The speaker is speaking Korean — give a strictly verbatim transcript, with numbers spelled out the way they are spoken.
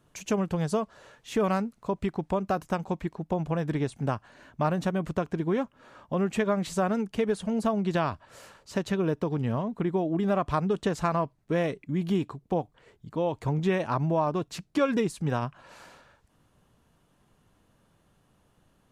추첨을 통해서 시원한 커피 쿠폰, 따뜻한 커피 쿠폰 보내드리겠습니다. 많은 참여 부탁드리고요. 오늘 최강시사는 케이비에스 홍사훈 기자 새 책을 냈더군요. 그리고 우리나라 반도체 산업의 위기 극복, 이거 경제 안보와도 직결돼 있습니다.